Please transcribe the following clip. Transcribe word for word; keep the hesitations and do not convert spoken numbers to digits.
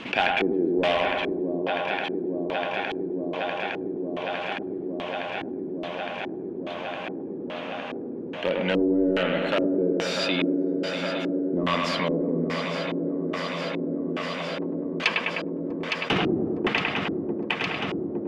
package as well. Package as well. Package as well. Package as well. Package as well. But nowhere on the carpet, seats, non-smoking.